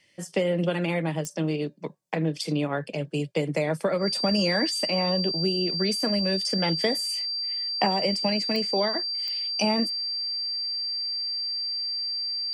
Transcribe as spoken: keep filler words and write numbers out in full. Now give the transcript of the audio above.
Husband, when I married my husband, we I moved to New York, and we've been there for over twenty years. And we recently moved to Memphis uh, in twenty twenty-four. And